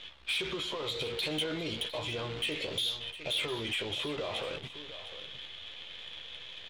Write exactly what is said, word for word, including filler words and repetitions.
She prefers the tender meat of young chickens as her ritual food offering.